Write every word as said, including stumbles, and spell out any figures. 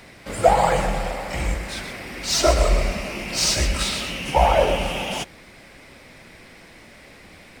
Nine, eight, seven, six, five.